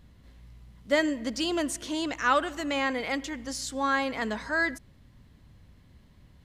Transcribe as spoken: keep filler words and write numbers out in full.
Then the demons came out of the man and entered the swine, and the herds